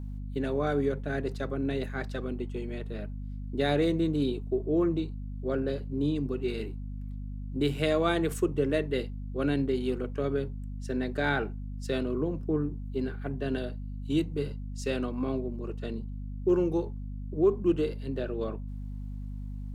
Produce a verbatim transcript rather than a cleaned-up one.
ina wawi yottade capannayi ha capanɗe joyi meter. Jarendi ndi ko ulndi walla ni mboɗeri. Ndi hewani fudde leɗɗe wonande yilottoɓe Senegal seno lumpul ina addana yiɗɓe seno mangu Mauritanie ɓurgo woɗɗude e nder worko.